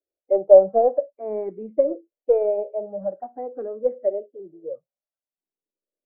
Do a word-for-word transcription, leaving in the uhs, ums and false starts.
Entonces, eh, dicen que el mejor café de Colombia está en el Quindío.